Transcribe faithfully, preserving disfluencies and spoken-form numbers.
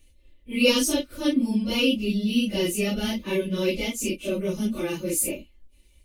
ৰিয়াসতখন মুম্বাই, দিল্লী, গাজিয়াবাদ আৰু নয়ডাত চিত্ৰগ্ৰহণ কৰা হৈছে।